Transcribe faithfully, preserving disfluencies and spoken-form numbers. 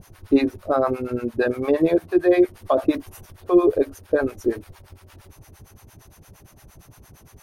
is on the menu today, but it's too expensive.